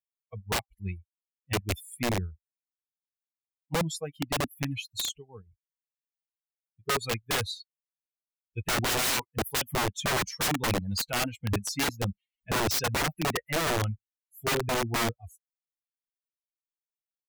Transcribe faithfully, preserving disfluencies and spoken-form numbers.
abruptly and with fear, almost like he didn't finish the story. It goes like this, that they went out and fled from the tomb, trembling and astonishment had seized them, and they said nothing to anyone, for they were afraid.